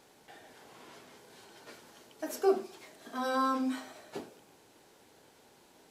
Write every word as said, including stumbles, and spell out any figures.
That's good. Um,